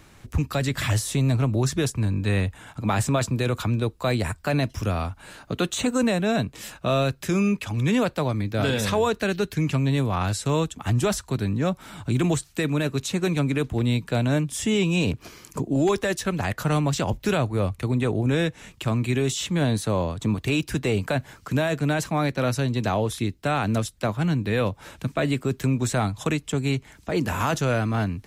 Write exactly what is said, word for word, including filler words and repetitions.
오픈까지 갈 수 있는 그런 모습이었었는데 말씀하신 대로 감독과 약간의 불화. 또 최근에는 어, 등 경련이 왔다고 합니다. 네. 사월 달에도 등 경련이 와서 좀 안 좋았었거든요. 이런 모습 때문에 그 최근 경기를 보니까는 스윙이 그 오월 달처럼 날카로운 맛이 없더라고요. 결국 이제 오늘 경기를 쉬면서 지금 뭐 데이 투 데이, 그러니까 그날 그날 상황에 따라서 이제 나올 수 있다, 안 나올 수 있다고 하는데요. 빨리 그 등 부상, 허리 쪽이 빨리 나아져야만